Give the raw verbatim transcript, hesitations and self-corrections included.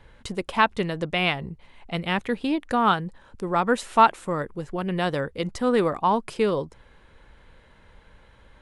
to the captain of the band, and after he had gone, the robbers fought for it with one another until they were all killed.